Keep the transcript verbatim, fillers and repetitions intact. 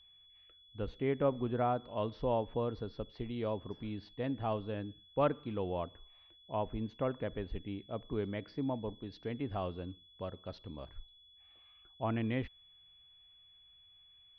The state of Gujarat also offers a subsidy of rupees ten thousand per kilowatt of installed capacity up to a maximum of rupees twenty thousand per customer. On a national